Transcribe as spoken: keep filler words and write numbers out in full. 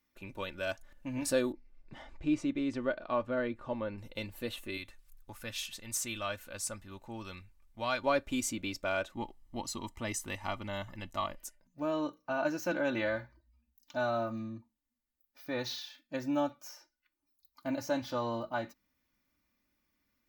point there. Mm-hmm. So P C Bs are, are very common in fish food, or fish in sea life, as some people call them. Why why are P C Bs bad? What what sort of place do they have in a in a diet? Well, uh, as I said earlier, um, fish is not an essential item